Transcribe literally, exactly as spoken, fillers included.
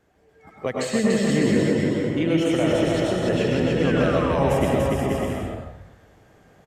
L'accent és lliure i les frases tendeixen a tenir el verb al final.